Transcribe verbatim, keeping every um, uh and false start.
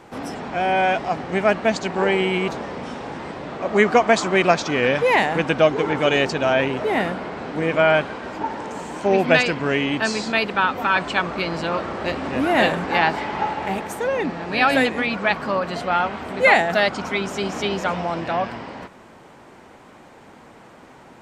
Uh, we've had best of breed. We've got best of breed last year. Yeah. With the dog that we've got here today. Yeah. We've had four we've best made, of breeds. And we've made about five champions up. But, yeah. yeah. yeah. Excellent. And we own so, the breed record as well. We've yeah. got thirty-three C Cs on one dog.